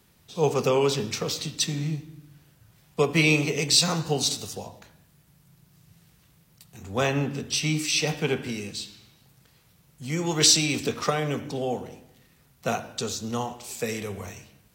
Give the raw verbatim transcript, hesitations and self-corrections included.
over those entrusted to you, but being examples to the flock. And when the chief shepherd appears, you will receive the crown of glory that does not fade away.